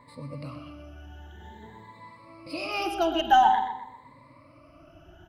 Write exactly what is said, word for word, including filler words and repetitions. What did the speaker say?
for the dark. He's gonna get dark.